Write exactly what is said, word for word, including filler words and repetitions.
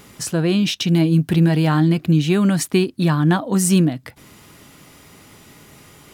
slovenščine in primerjalne književnosti Jana Ozimek.